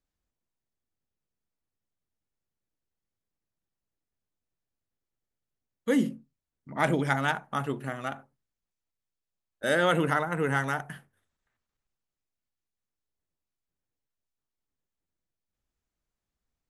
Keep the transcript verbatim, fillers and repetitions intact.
เฮ้ยมาถูกทางละมาถูกทางละเออมาถูกทางละมาถูกทางละ